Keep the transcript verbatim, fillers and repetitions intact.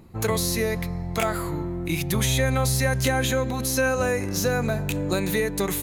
trosiek prachu. Ich duše nosia ťažobu celej zeme, len vietor v